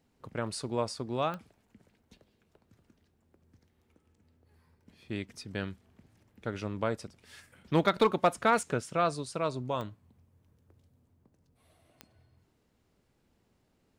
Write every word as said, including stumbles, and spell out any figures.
Прям с угла, с угла. Фиг тебе. Как же он байтит. Ну, как только подсказка, сразу, сразу бан.